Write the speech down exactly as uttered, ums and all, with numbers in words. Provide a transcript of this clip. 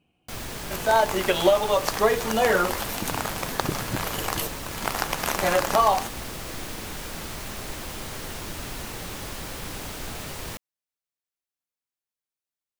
Inside, so you can level up straight from there. And at top,